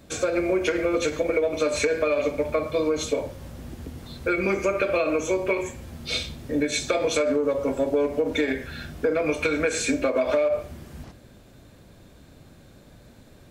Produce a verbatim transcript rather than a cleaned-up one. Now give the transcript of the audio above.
extraño mucho y no sé cómo le vamos a hacer para soportar todo esto. Es muy fuerte para nosotros y necesitamos ayuda, por favor, porque tenemos tres meses sin trabajar.